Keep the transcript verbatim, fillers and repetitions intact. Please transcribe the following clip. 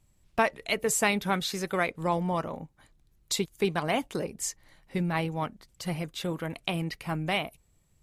But at the same time, she's a great role model to female athletes who may want to have children and come back.